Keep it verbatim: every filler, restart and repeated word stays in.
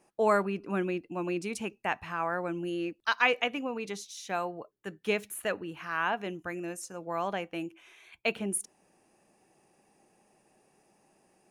or we when we when we do take that power, when we I, I think when we just show the gifts that we have and bring those to the world, I think it can